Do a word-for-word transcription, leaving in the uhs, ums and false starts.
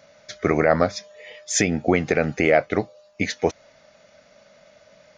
programas se encuentran teatro, exposiciones